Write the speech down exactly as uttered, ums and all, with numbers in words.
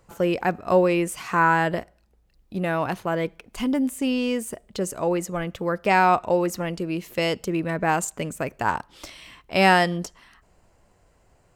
I've always had, you know, athletic tendencies, just always wanting to work out, always wanting to be fit, to be my best, things like that. And